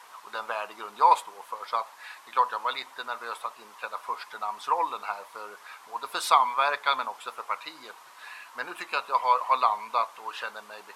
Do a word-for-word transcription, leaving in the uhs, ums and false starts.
och den värdegrund jag står för. Så att det är klart jag var lite nervös att inträda förstenamnsrollen här, för, både för samverkan men också för partiet. Men nu tycker jag att jag har, har landat och känner mig